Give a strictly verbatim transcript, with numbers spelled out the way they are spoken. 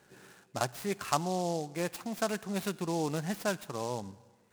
마치 감옥의 창살을 통해서 들어오는 햇살처럼